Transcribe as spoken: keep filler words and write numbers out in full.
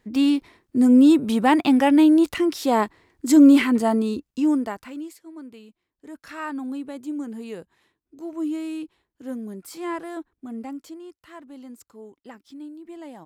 दि नोंनि बिबान एंगारनायनि थांखिया जोंनि हान्जानि इयुन दाथायनि सोमोन्दै रोखा नङै बायदि मोनहोयो, गुबैयै रोंमोनथि आरो मोनदांथिनि थार बेलेन्सखौ लाखिनायनि बेलायाव।